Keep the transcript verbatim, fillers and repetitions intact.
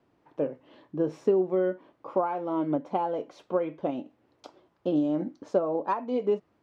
the silver Krylon metallic spray paint. And so I did this